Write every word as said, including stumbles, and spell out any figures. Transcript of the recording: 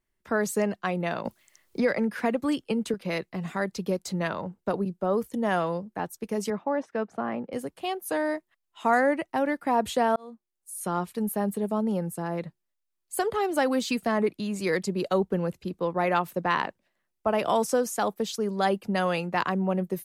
person I know. You're incredibly intricate and hard to get to know, but we both know that's because your horoscope sign is a Cancer. Hard outer crab shell, soft and sensitive on the inside. Sometimes I wish you found it easier to be open with people right off the bat, but I also selfishly like knowing that I'm one of the